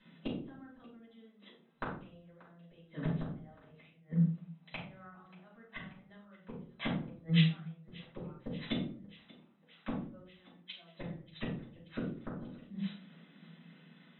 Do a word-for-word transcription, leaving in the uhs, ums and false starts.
Summer pilgrimages are made around the base of the summit elevation, and there are on the upper top a number of famous temples and shrines in the blocks of houses, devotion, shelter, and storage of the pilgrims.